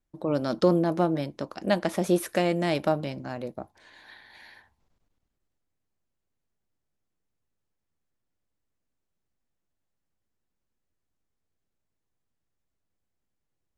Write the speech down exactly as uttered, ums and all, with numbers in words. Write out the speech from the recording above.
頃のどんな場面とか、なんか差し支えない場面があれば。